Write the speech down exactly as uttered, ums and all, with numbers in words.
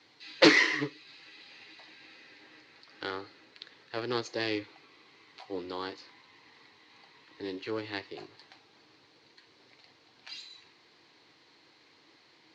uh, have a nice day or night, and enjoy hacking.